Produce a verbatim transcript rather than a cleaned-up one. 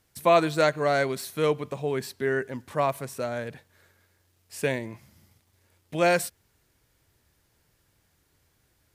His father Zechariah was filled with the Holy Spirit and prophesied, saying, Blessed